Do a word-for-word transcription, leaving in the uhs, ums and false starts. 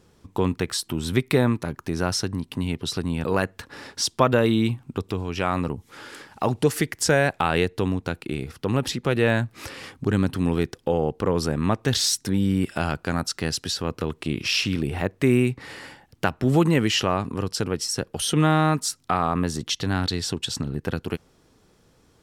kontextu zvykem, tak ty zásadní knihy posledních let spadají do toho žánru autofikce a je tomu tak i v tomhle případě. Budeme tu mluvit o próze Mateřství a kanadské spisovatelky Sheely Heti. Ta původně vyšla v roce dva tisíce osmnáct a mezi čtenáři současné literatury